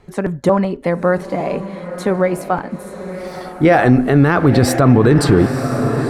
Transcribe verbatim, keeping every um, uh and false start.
sort of donate their birthday to raise funds. Yeah, and, and that we just stumbled into.